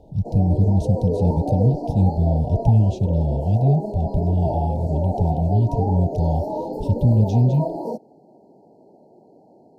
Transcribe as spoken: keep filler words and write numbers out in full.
אתם יכולים לעשות את זה בקלות באתר של הרדיו, בפינה הימנית העליונה, תראו את החתול הג'ינג'י.